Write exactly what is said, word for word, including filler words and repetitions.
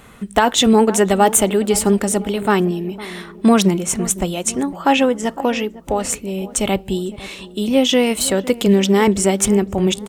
Также могут задаваться люди с онкозаболеваниями. Можно ли самостоятельно ухаживать за кожей после терапии, или же все-таки нужна обязательно помощь